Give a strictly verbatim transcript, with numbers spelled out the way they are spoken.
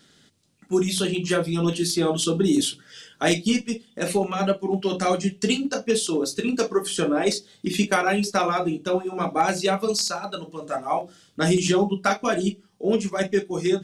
Por isso a gente já vinha noticiando sobre isso. A equipe é formada por um total de trinta pessoas, trinta profissionais, e ficará instalada então em uma base avançada no Pantanal, na região do Taquari, onde vai percorrer